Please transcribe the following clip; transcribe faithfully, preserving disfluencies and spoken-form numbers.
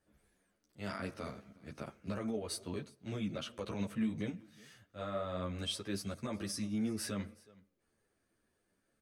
Это, это дорогого стоит. Мы наших патронов любим. Значит, соответственно, к нам присоединился